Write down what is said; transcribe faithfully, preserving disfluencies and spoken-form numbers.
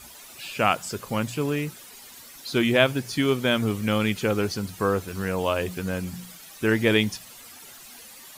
shot sequentially. So you have the two of them who've known each other since birth in real life, and then they're getting t-